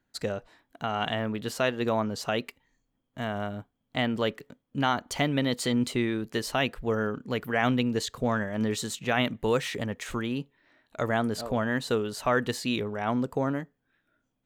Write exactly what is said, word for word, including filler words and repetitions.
Alaska, uh, and we decided to go on this hike. Uh, and like not ten minutes into this hike, we're like rounding this corner, and there's this giant bush and a tree around this oh. corner, so it was hard to see around the corner.